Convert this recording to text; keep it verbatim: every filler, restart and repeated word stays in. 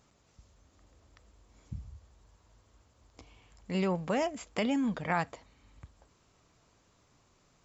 любэ сталинград